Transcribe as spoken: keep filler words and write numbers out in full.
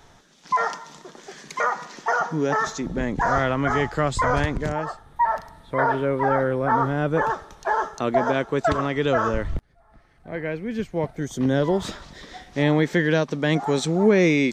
Ooh, that's a steep bank. Alright, I'm gonna get across the bank, guys. Sarge is over there letting him have it. I'll get back with you when I get over there. Alright guys, we just walked through some nettles and we figured out the bank was way